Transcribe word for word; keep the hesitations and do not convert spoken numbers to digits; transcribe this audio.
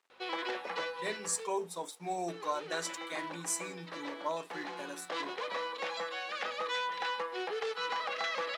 Dense clouds of smoke or dust can be seen through powerful telescopes.